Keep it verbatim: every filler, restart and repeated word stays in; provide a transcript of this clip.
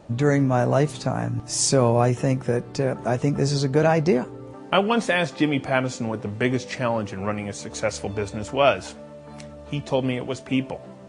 during my lifetime. So I think that uh, I think this is a good idea. I once asked Jimmy Pattison what the biggest challenge in running a successful business was. He told me it was people.